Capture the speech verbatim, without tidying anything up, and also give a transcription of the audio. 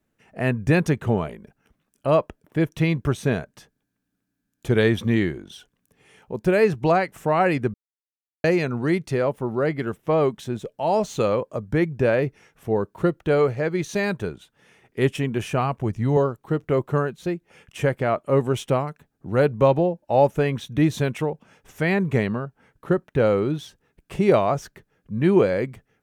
And DentaCoin, up fifteen percent. Today's news. Well, today's Black Friday, the day in retail for regular folks, is also a big day for crypto-heavy Santas. Itching to shop with your cryptocurrency? Check out Overstock, Redbubble, All Things Decentral, Fangamer, Cryptos, Kiosk, Newegg,